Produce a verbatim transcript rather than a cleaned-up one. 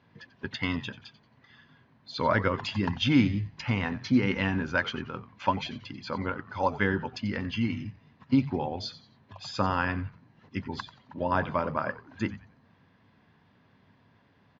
the tangent. So I go T N G, tan, T A N is actually the function T. So I'm going to call a variable T N G equals sine equals y divided by z.